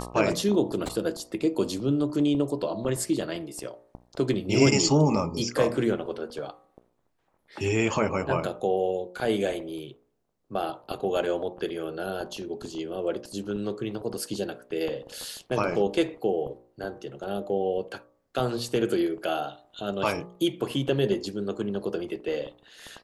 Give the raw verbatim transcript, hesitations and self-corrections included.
はい、中国の人たちって結構自分の国のことあんまり好きじゃないんですよ。特に日本に一回来るような子たちは。えー、はいはいはい。なんかこう海外にまあ憧れを持ってるような中国人は割と自分の国のこと好きじゃなくて、なんかこう結構なんていうのかな、こう達観してるというか、あの、はい、一歩引いた目で自分の国のこと見てて、